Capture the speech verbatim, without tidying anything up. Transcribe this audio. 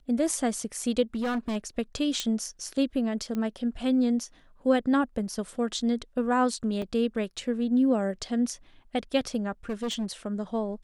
In this I succeeded beyond my expectations, sleeping until my companions, who had not been so fortunate, aroused me at daybreak to renew our attempts at getting up provisions from the hall.